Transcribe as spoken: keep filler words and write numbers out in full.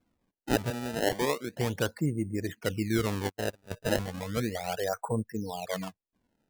Ad ogni modo, i tentativi di ristabilire un governo autonomo nell'area continuarono.